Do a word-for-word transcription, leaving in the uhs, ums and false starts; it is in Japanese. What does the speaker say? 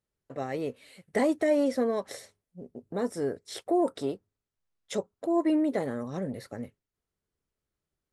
場合、大体、その、まず飛行機、直行便みたいなのがあるんですかね。